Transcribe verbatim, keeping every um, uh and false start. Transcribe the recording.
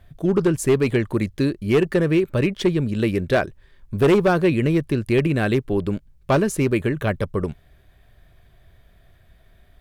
கூடுதல் சேவைகள் குறித்து ஏற்கனவே பரிட்சயம் இல்லை என்றால், விரைவாக இணையத்தில் தேடினாலே போதும், பல சேவைகள் காட்டப்படும்.